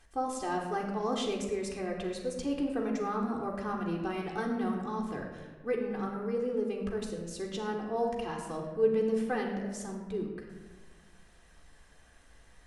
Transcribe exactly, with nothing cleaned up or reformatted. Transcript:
Falstaff, like all Shakespeare's characters, was taken from a drama or comedy by an unknown author, written on a really living person, Sir John Oldcastle, who had been the friend of some duke.